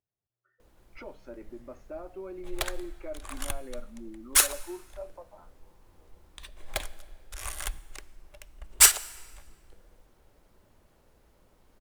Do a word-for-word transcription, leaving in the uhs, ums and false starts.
Ciò sarebbe bastato a eliminare il cardinale Armeno dalla corsa al papato.